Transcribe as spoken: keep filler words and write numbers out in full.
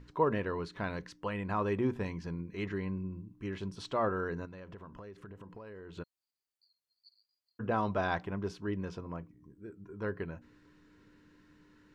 The coordinator was kind of explaining how they do things, and Adrian Peterson's a starter, and then they have different plays for different players. And down back, and I'm just reading this, and I'm like, they're gonna